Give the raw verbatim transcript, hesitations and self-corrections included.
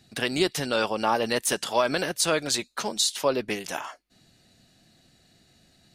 trainierte neuronale Netze träumen, erzeugen sie kunstvolle Bilder.